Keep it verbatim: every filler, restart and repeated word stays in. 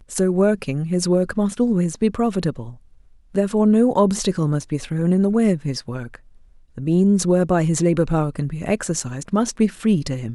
So working his work must always be profitable. Therefore no obstacle must be thrown in the way of his work. The means whereby his labour power can be exercised must be free to him.